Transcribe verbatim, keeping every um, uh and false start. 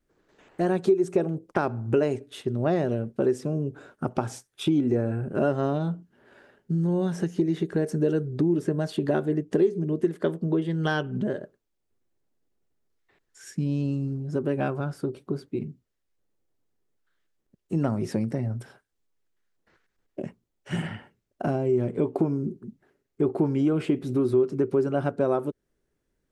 Era aqueles que eram um tablete, não era? Parecia um, uma pastilha. Aham. Nossa, aquele chiclete dela duro. Você mastigava ele três minutos, ele ficava com gosto de nada. Sim, você pegava açúcar e cuspia. E não, isso eu entendo. Ai, ai, eu, com, eu comia os chips dos outros, depois ainda rapelava